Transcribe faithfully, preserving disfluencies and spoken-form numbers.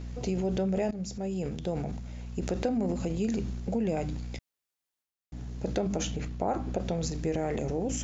Его дом рядом с моим домом. И потом мы выходили гулять. Потом пошли в парк, потом забирали Русу.